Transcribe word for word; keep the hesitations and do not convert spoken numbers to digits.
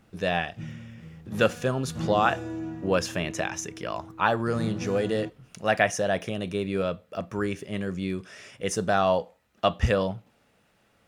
that the film's plot was fantastic, y'all. I really enjoyed it. Like I said, I kind of gave you a, a brief interview. It's about a pill